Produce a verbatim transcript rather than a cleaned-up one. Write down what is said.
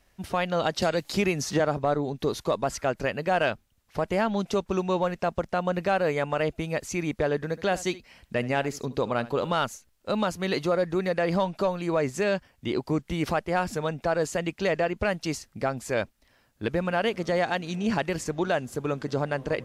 Final acara Kirin sejarah baru untuk skuad basikal trek negara. Fatihah muncul pelumba wanita pertama negara yang meraih pingat siri Piala Dunia Klasik dan nyaris untuk merangkul emas. Emas milik juara dunia dari Hong Kong Li Wai-Zhe diikuti Fatihah sementara Sandy Claire dari Perancis gangsa. Lebih menarik, kejayaan ini hadir sebulan sebelum kejohanan trek